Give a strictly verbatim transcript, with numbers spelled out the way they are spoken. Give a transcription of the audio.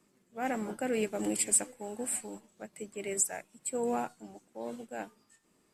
baramugaruye bamwicaza ku ngufu bategereza icyo wa umukobwa